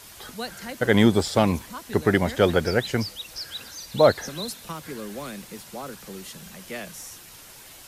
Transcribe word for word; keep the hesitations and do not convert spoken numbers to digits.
I can use the sun to pretty much tell the direction. But the most popular one is water pollution, I guess.